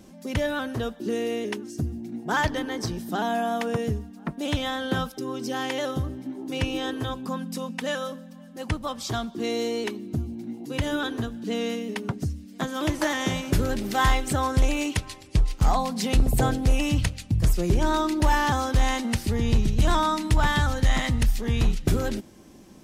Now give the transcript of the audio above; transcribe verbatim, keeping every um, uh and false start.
We there on the place. Bad energy far away. Me and love to jail. Me and no come to play. Make we pop champagne. We there on the place. As always say, good vibes only. All drinks on me. Cause we're young, wild and free. Young, wild and free. Good